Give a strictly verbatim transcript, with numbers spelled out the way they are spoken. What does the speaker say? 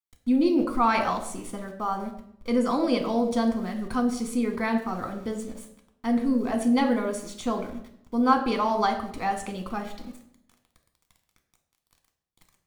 You needn't cry, Elsie, said her father. It is only an old gentleman who comes to see your grandfather on business, and who, as he never notices children, will not be at all likely to ask any questions.